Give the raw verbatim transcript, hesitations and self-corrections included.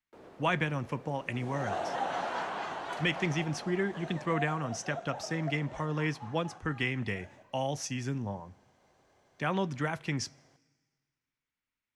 Why bet on football anywhere else? To make things even sweeter, you can throw down on stepped-up same-game parlays once per game day, all season long. Download the DraftKings